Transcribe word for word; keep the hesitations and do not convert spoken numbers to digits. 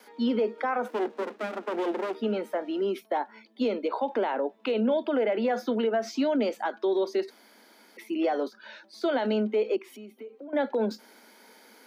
y de cárcel por parte del régimen sandinista, quien dejó claro que no toleraría sublevaciones a todos estos exiliados. Solamente existe una constitución